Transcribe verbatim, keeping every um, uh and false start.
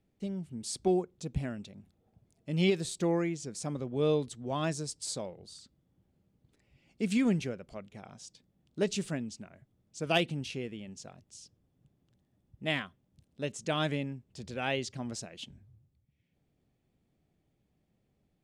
Everything from sport to parenting, and hear the stories of some of the world's wisest souls. If you enjoy the podcast, let your friends know so they can share the insights. Now, let's dive in to today's conversation.